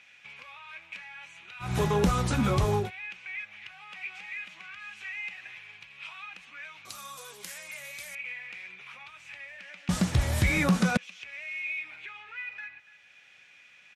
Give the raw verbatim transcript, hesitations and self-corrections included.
For the world to know. Feel the